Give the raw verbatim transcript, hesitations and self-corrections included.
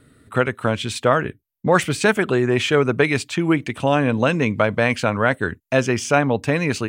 credit crunch has started. More specifically, they show the biggest two-week decline in lending by banks on record, as they simultaneously